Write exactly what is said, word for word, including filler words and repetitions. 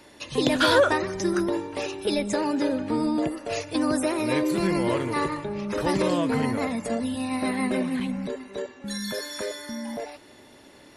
Il la voit partout, il attend debout, une rose à la main, Paris n'attend rien.